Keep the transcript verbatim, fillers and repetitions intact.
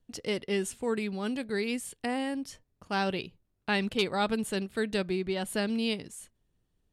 It is forty-one degrees and cloudy. I'm Kate Robinson for W B S M News.